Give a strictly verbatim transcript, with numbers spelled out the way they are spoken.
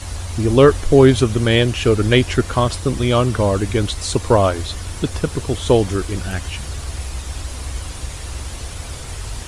The alert poise of the man showed a nature constantly on guard against surprise, the typical soldier in action.